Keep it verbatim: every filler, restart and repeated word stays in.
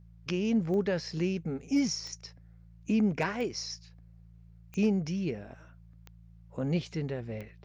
gehen, wo das Leben ist, im Geist, in dir und nicht in der Welt.